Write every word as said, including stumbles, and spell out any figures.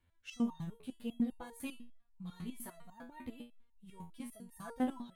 શું આરોગ્ય કેન્દ્ર પાસે મારી સારવાર માટે યોગ્ય સંસાધનો